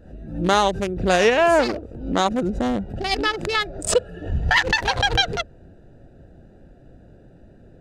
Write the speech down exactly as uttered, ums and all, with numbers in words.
Mouth and Clay, yeah. Mouth and Clay. Clay, mouth, Yanks.